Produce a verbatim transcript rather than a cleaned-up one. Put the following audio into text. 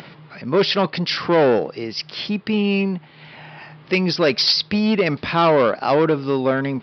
Emotional control is keeping things like speed and power out of the learning